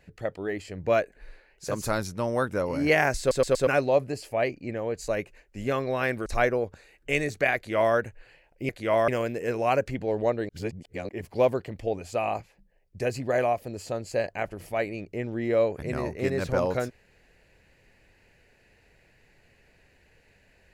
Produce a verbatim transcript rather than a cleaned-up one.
preparation, but sometimes it don't work that way. Yeah, so, so so I love this fight. You know, it's like the young lion versus title in his backyard. You know, and a lot of people are wondering if Glover can pull this off. Does he ride off in the sunset after fighting in Rio, in, know, in his home country?